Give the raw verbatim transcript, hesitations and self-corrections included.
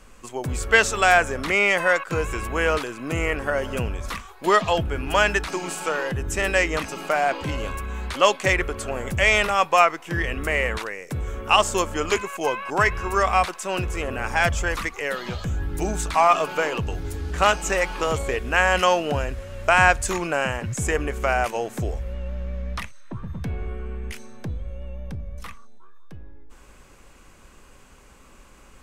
where we specialize in men haircuts as well as men hair units. We're open Monday through Saturday, ten A M to five P M Located between A and R Barbecue and Mad Rag. Also, if you're looking for a great career opportunity in a high traffic area, booths are available. Contact us at nine oh one, five two nine, seven five oh four.